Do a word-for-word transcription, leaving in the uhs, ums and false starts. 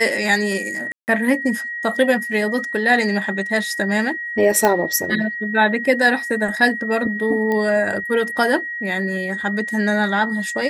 يعني كرهتني في تقريبا في الرياضات كلها لاني ما حبيتهاش تماما. هي صعبة بصراحة. بعد كده رحت دخلت برضو آه، كرة قدم، يعني حبيت ان انا العبها شوية.